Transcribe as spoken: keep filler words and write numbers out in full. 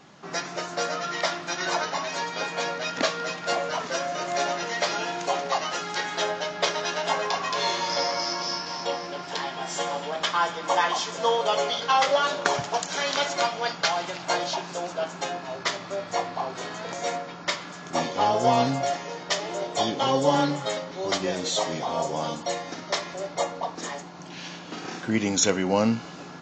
I should know that we are one. What time has come when I and I should know that we are one. We are one. We are one. Oh yes, we are one. Greetings, everyone.